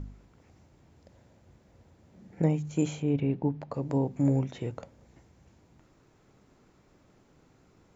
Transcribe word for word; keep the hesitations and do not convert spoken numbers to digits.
найти серии губка боб мультик